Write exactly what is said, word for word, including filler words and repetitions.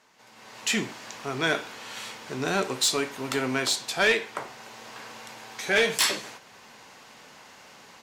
two on that. And that looks like we'll get them nice and tight. Okay.